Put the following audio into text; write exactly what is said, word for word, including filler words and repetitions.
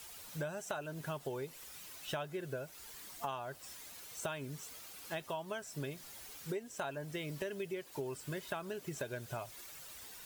ॾह सालनि खां पोइ शागिर्द आर्ट्स, साइंस ऐं कॉमर्स में ॿिनि सालनि जे इंटरमीडिएट कोर्स में शामिल थी सघनि था।